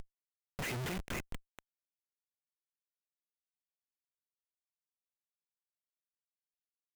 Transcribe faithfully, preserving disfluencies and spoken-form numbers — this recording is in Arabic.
فهمتي؟